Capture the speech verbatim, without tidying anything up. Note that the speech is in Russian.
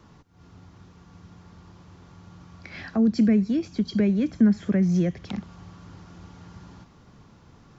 А у тебя есть, у тебя есть в носу розетки?